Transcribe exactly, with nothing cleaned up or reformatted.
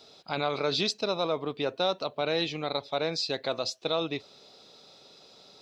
En el registre de la propietat apareix una referència cadastral diferent.